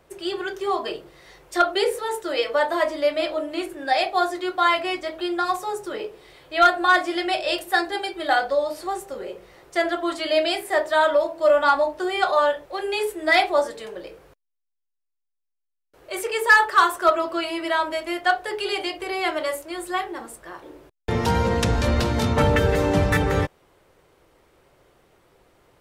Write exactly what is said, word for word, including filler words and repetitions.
की मृत्यु हो गई। छब्बीस स्वस्थ हुए। वर्धा जिले में उन्नीस नए पॉजिटिव पाए गए, जबकि नौ स्वस्थ हुए। यवतमाल जिले में एक संक्रमित मिला, दो स्वस्थ हुए। चंद्रपुर जिले में सत्रह लोग कोरोना मुक्त हुए और उन्नीस नए पॉजिटिव मिले। इसी के साथ खास खबरों को यही विराम देते हैं। तब तक के लिए देखते रहिए M N S news live. नमस्कार।